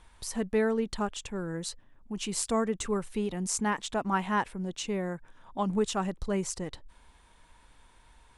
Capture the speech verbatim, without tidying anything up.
lips had barely touched hers when she started to her feet and snatched up my hat from the chair on which I had placed it.